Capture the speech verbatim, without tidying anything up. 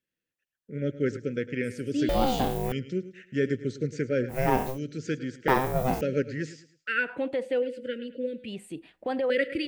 Uma coisa quando é criança você gosta muito, e aí depois quando você vai ver adulto, você diz que eu gostava disso. Aconteceu isso pra mim com One Piece. Quando eu era criança.